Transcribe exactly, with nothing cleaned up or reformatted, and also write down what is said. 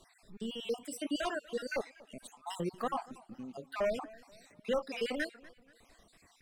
Y este señor, que es un médico, un doctor, vio que era